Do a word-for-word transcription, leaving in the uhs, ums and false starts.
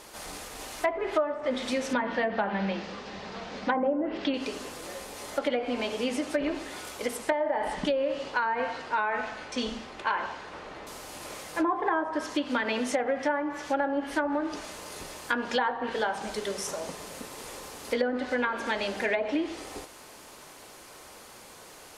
Let me first introduce myself by my name. My name is Kirti. Okay, let me make it easy for you. It is spelled as K I R T I. I'm often asked to speak my name several times when I meet someone. I'm glad people ask me to do so. They learn to pronounce my name correctly